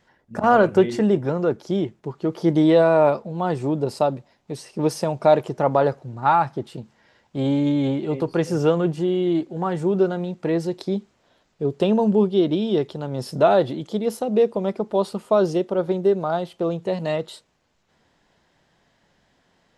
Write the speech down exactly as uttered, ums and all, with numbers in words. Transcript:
Cara, tô te Maravilha. ligando aqui porque eu queria uma ajuda, sabe? Eu sei que você é um cara que trabalha com marketing e eu tô Isso. precisando de uma ajuda na minha empresa aqui. Eu tenho uma hamburgueria aqui na minha cidade e queria saber como é que eu posso fazer para vender mais pela internet.